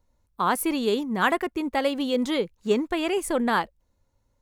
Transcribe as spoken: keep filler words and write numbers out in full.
ஆசிரியை நாடகத்தின் தலைவி என்று என் பெயரை சொன்னார்.